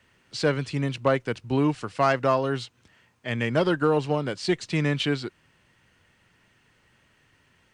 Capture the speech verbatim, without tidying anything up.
seventeen inch bike that's blue for five dollars, and another girl's one that's sixteen inches